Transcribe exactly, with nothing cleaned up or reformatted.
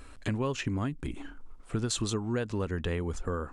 And well she might be, for this was a red-letter day with her.